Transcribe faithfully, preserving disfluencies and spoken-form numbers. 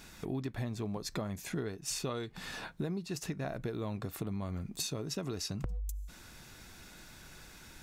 It all depends on what's going through it. So let me just take that a bit longer for the moment. So let's have a listen.